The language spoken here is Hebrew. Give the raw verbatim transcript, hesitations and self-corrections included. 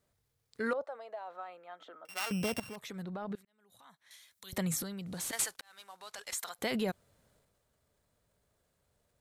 לא תמיד אהבה העניין של מזל, בטח לא כשמדובר בבני מלוכה. ברית הנישואים מתבססת פעמים רבות על אסטרטגיה.